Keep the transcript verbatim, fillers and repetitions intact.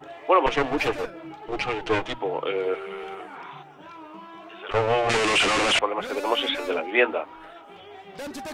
Bueno, pues son muchos, muchos de todo tipo. Eh, desde luego uno de los enormes problemas que tenemos es el de la vivienda.